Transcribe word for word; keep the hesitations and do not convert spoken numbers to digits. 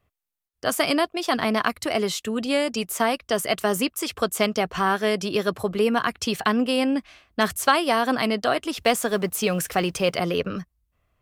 Das erinnert mich an eine aktuelle Studie, die zeigt, dass etwa siebzig Prozent der Paare, die ihre Probleme aktiv angehen, nach zwei Jahren eine deutlich bessere Beziehungsqualität erleben.